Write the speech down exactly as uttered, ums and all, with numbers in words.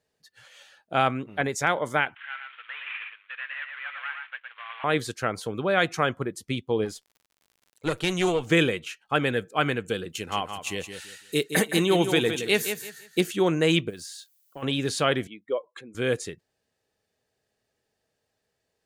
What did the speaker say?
Um, mm. And it's out of that transformation that every other aspect of our lives are transformed. The way I try and put it to people is, look, in your village, I'm in a I'm in a village in Hertfordshire. In, in, in your village, if if, if your neighbours on either side of you got converted,